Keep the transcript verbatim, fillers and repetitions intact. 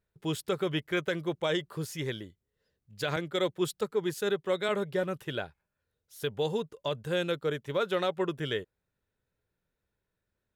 ପୁସ୍ତକ ବିକ୍ରେତାଙ୍କୁ ପାଇ ଖୁସି ହେଲି, ଯାହାଙ୍କର ପୁସ୍ତକ ବିଷୟରେ ପ୍ରଗାଢ଼ ଜ୍ଞାନ ଥିଲା। ସେ ବହୁତ ଅଧ୍ୟୟନ କରିଥିବା ଜଣାପଡ଼ୁଥିଲେ।